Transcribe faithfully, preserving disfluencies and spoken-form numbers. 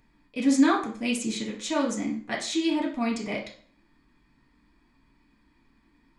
It was not the place he should have chosen, but she had appointed it.